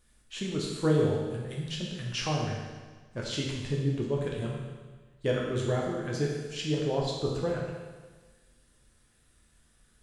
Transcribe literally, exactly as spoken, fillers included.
She was frail and ancient and charming as she continued to look at him, yet it was rather as if she had lost the thread.